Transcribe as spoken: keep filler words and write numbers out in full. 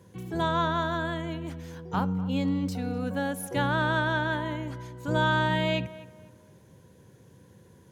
Fly up into the sky, fly